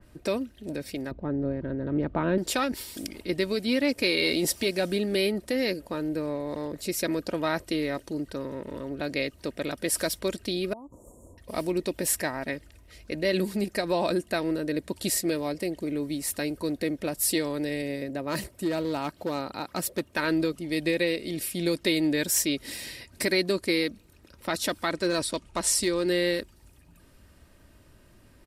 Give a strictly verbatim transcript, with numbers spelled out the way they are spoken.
fin da quando era nella mia pancia, e devo dire che inspiegabilmente quando ci siamo trovati appunto a un laghetto per la pesca sportiva ha voluto pescare, ed è l'unica volta, una delle pochissime volte in cui l'ho vista in contemplazione davanti all'acqua, aspettando di vedere il filo tendersi. Credo che faccia parte della sua passione